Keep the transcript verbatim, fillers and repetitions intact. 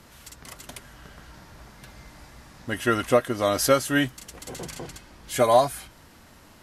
Make sure the truck is on accessory, shut off.